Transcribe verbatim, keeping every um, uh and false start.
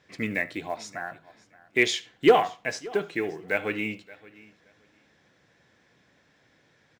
mindenki használ. És ja, ez tök jó, de hogy így